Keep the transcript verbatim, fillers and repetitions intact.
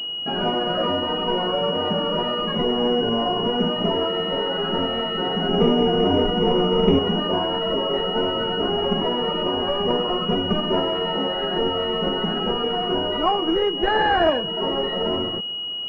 Don't believe death!